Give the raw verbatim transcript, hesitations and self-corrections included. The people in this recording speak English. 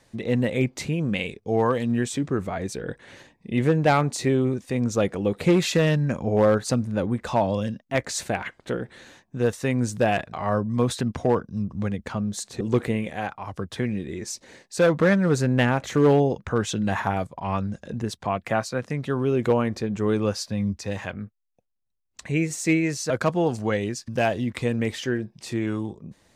in a teammate or in your supervisor, even down to things like a location or something that we call an X factor, the things that are most important when it comes to looking at opportunities. So Brandon was a natural person to have on this podcast. I think you're really going to enjoy listening to him. He sees a couple of ways that you can make sure to